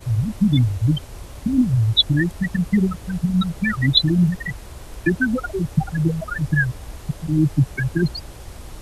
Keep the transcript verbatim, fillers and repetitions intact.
Scrape the computer up very soon. This is what I was trying to realize that it's suspicious.